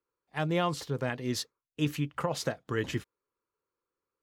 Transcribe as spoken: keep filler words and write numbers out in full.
And the answer to that is, if you'd crossed that bridge, if